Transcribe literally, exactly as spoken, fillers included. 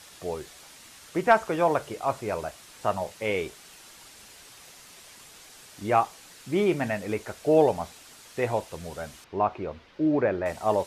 pois. Pitäisikö jollekin asialle sanoa ei? Ja viimeinen, eli kolmas tehottomuuden laki on uudelleen aloittaminen.